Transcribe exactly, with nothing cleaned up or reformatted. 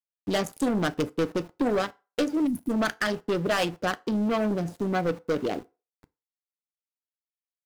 La suma que se efectúa es una suma algebraica y no una suma vectorial.